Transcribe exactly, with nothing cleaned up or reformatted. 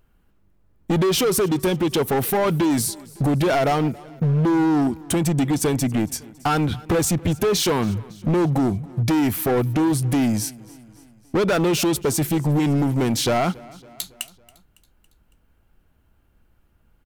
e dey show say the temperature for four days go dey around low twenty degrees centigrade and precipitation no go dey for those days. Weather no show specific wind movement sha.